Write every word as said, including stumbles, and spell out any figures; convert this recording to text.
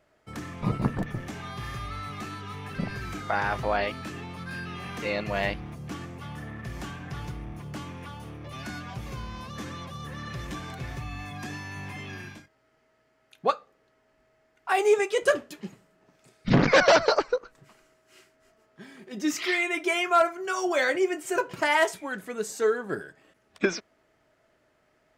Five way, ten way. What? I didn't even get to. It just created a game out of nowhere. I didn't even set a password for the server. His